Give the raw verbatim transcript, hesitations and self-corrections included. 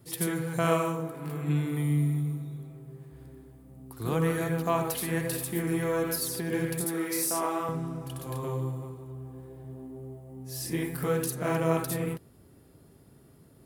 to help me. Gloria Patri et Filio et Spiritui Sancto, sic ut erat in